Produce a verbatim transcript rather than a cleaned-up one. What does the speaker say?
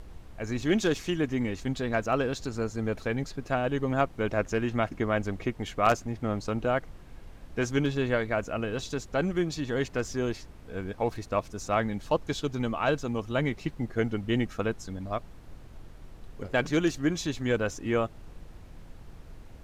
Also ich wünsche euch viele Dinge. Ich wünsche euch als allererstes, dass ihr mehr Trainingsbeteiligung habt, weil tatsächlich macht gemeinsam Kicken Spaß, nicht nur am Sonntag. Das wünsche ich euch als allererstes. Dann wünsche ich euch, dass ihr euch, äh, hoffe ich darf das sagen, in fortgeschrittenem Alter noch lange kicken könnt und wenig Verletzungen habt. Und natürlich wünsche ich mir, dass ihr